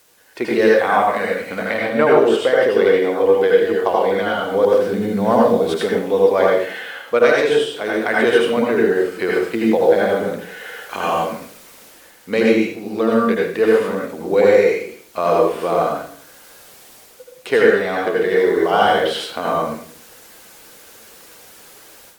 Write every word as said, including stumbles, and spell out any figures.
to get out, and, and I know we're speculating a little bit here, Paulina, on what the new normal is going to look like, but I just, I, I just wonder if, if people haven't um, maybe learned a different way of uh, carrying out their daily lives. Um,